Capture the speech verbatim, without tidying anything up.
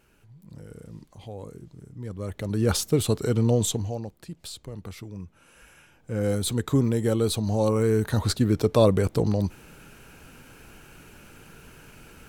eh, ha medverkande gäster. Så att är det någon som har något tips på en person eh, som är kunnig eller som har eh, kanske skrivit ett arbete om någon